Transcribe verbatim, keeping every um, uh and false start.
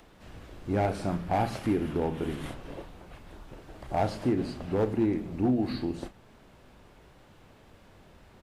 Ja sam pastir dobri. Pastir dobri dušu